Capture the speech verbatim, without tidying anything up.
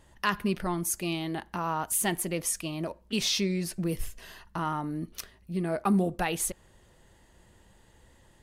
acne-prone skin, uh, sensitive skin, or issues with, um, you know, a more basic